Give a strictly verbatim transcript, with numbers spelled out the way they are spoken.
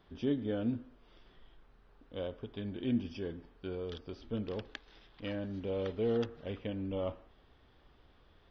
jig in, uh, put the into jig the the spindle, and uh, there I can uh,